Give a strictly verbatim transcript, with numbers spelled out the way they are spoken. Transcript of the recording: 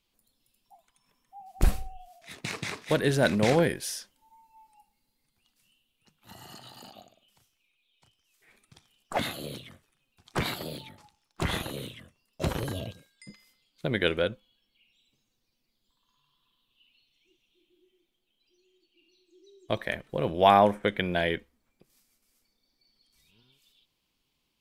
What is that noise? Let me go to bed. Okay, what a wild freaking night.